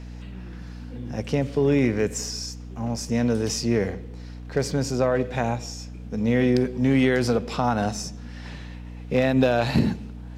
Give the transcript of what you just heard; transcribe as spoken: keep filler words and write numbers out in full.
I can't believe it's almost the end of this year. Christmas has already passed. The New Year's is upon us. And uh,